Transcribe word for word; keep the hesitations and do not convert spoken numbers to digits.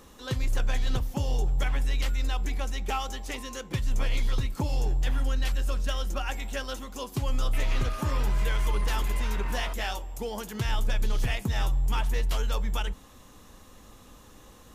Let me step back in the fool. Rappers they acting out because they got all the chains and the bitches but ain't really cool. Everyone acting so jealous but I could care less, we're close to a mil taking the cruise. They're slowing down, continue to black out. Go one hundred miles, rapping no tracks now. My shit started up, we bout to